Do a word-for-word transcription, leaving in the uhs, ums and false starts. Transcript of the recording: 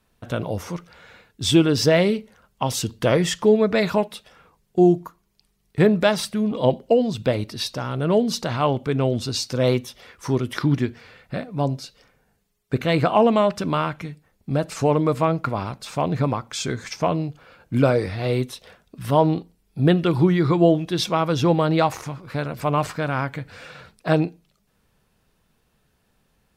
ten offer, zullen zij, als ze thuiskomen bij God, ook hun best doen om ons bij te staan en ons te helpen in onze strijd voor het goede. Want we krijgen allemaal te maken met vormen van kwaad, van gemakzucht, van luiheid, van minder goede gewoontes waar we zomaar niet af, van af geraken. En